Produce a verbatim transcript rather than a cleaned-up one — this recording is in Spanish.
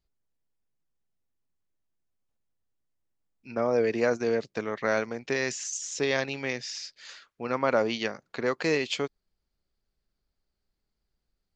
No, deberías de vértelo. Realmente ese anime es una maravilla. Creo que de hecho